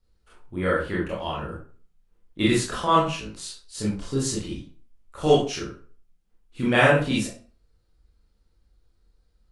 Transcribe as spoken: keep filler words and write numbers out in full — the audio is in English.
we are here to honor. It is conscience, simplicity, culture, humanity's